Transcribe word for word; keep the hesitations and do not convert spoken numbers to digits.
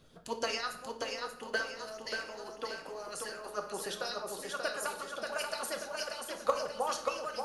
Потая, потая, туда, туда, толкова се посещава, посещава, се